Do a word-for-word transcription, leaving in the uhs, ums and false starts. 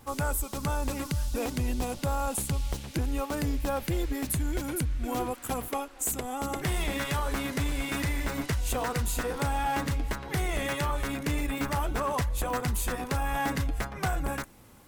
ناسد منی بمینه دستم دنیا و ای کفی بی تو موقف هستم میایی میری شارم شوانی میایی میری والا شارم شوانی